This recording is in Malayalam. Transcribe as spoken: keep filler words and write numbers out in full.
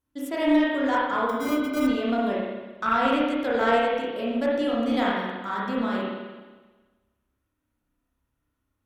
മത്സരങ്ങൾക്കുള്ള ഔദ്യോഗിക നിയമങ്ങൾ ആയിരത്തി തൊള്ളായിരത്തി എൺപത്തി ഒന്നിലാണ് ആദ്യമായി